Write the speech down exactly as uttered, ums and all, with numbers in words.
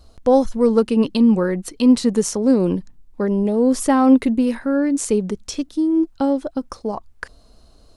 Both were looking inwards into the saloon, where no sound could be heard save the ticking of a clock.